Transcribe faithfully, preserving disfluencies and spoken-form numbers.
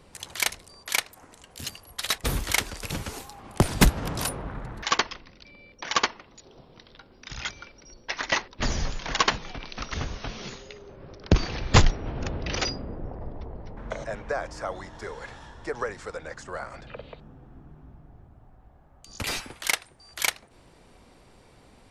And that's how we do it. Get ready for the next round.